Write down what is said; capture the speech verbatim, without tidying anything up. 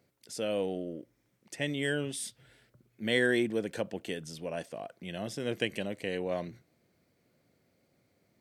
So ten years married with a couple kids is what I thought, you know? So they're thinking, okay, well, I'm